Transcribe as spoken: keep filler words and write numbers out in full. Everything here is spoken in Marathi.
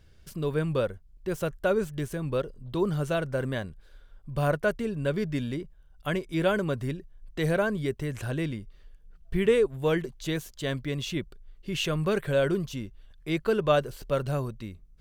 नोव्हेंबर ते सत्तावीस डिसेंबर दोन हजार दरम्यान भारतातील नवी दिल्ली आणि इराणमधील तेहरान येथे झालेली फिडे वर्ल्ड चेस चॅम्पियनशिप ही शंभर खेळाडूंची एकल बाद स्पर्धा होती.